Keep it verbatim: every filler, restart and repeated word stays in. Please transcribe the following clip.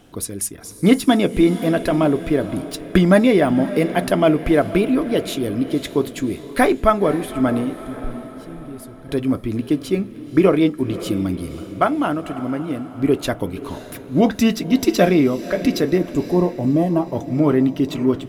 Celsius. Ng'ich manie piny en atamalo piero abich. Pi manie yamo en atamalo piero abiriyo gi achiel nikech koth chwe. Ka ipango arus jumani kata Jumapil nikech chieng' biro rieny odiechieng' mangima. Bang' mano to juma manyien biro chako gi koth. Wuok tich gi tich ariyo ka tich adek to koro omena ok more nikech luoch